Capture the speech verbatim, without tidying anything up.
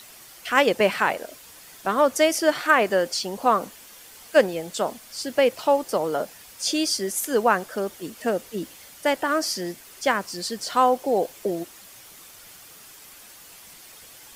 他也被害了，然后这次害的情况更严重，是被偷走了七十四万颗比特币，在当时价值是超过五